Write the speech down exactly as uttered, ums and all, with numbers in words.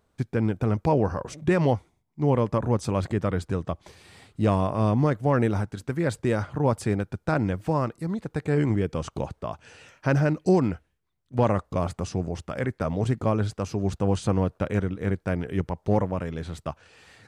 sitten tällainen Powerhouse-demo nuorelta ruotsalaiskitaristilta. Ja Mike Varney lähetti sitten viestiä Ruotsiin, että tänne vaan. Ja mitä tekee Yngwie tuossa kohtaa? Hänhän on varakkaasta suvusta, erittäin musikaalisesta suvusta, voisi sanoa, että eri, erittäin jopa porvarillisesta